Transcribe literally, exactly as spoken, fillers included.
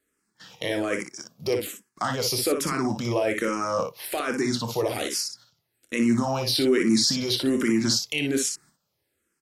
And like the, I guess the subtitle would be like uh, five days before the heist. And you go into it and you see this group and you're just in this